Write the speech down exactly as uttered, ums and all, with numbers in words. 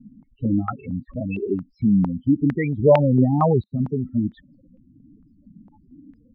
came out in twenty eighteen. And keeping things rolling now with something from